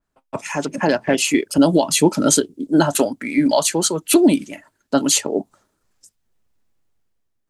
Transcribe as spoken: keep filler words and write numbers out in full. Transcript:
拍着拍来拍去，可能网球可能是那种比羽毛球是不是重一点那种球。